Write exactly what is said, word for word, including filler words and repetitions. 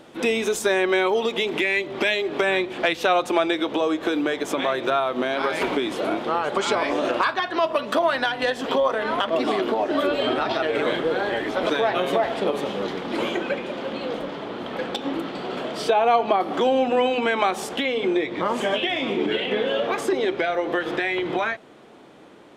D's the same, man. Hooligan gang, bang, bang. Hey, shout out to my nigga Blow. He couldn't make it. Somebody died, man. Rest in peace, man. All right, for sure. I got them up on coin out there. It's recording. I'm keeping you recording, too. I got it. Right, right, too. Shout out my goon room and my scheme niggas. Okay. Scheme, nigga. I seen your battle versus Dame Black.